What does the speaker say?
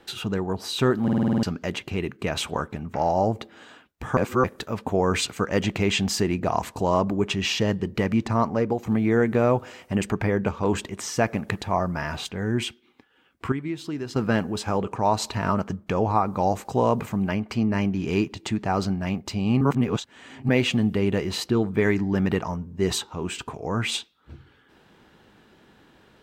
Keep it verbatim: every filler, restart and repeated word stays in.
So there will certainly be some educated guesswork involved. Perfect, of course, for Education City Golf Club, which has shed the debutante label from a year ago and is prepared to host its second Qatar Masters. Previously, this event was held across town at the Doha Golf Club from nineteen ninety-eight to two thousand nineteen. Information and data is still very limited on this host course.